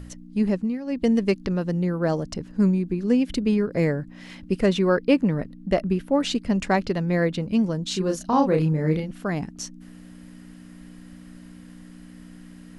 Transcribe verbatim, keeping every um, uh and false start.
You have nearly been the victim of a near relative, whom you believe to be your heir, because you are ignorant that before she contracted a marriage in England, she was already married in France.